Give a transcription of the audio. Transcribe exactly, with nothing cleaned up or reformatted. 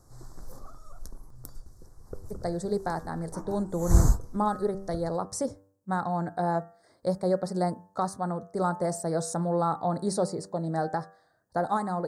Yrittäjyys ylipäätään, miltä se tuntuu, niin mä oon yrittäjien lapsi. Mä oon ö, ehkä jopa silleen kasvanut tilanteessa, jossa mulla on isosisko nimeltä, tai aina ollut